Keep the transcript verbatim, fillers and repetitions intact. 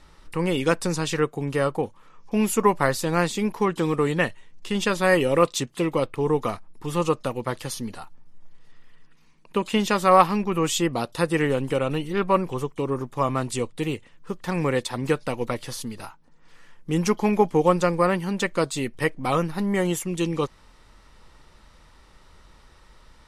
통해 이 같은 사실을 공개하고 홍수로 발생한 싱크홀 등으로 인해 킨샤사의 여러 집들과 도로가 부서졌다고 밝혔습니다. 또 킨샤사와 항구 도시 마타디를 연결하는 일본 고속도로를 포함한 지역들이 흙탕물에 잠겼다고 밝혔습니다. 민주콩고 보건장관은 현재까지 백사십일 명이 숨진 것